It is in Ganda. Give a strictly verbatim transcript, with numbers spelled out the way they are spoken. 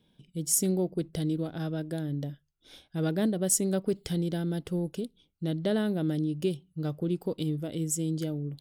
ekisinga okwettanirwa Abaganda. Abaganda basinga kwettanira amatooke naddala nga manyige nga kuliko enva ez'enjawulo.